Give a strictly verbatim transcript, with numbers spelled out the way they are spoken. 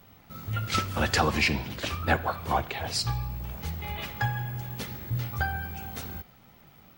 on a television network broadcast.